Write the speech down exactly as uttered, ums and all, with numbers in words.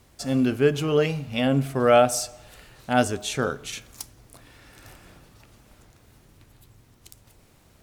individually and for us as a church.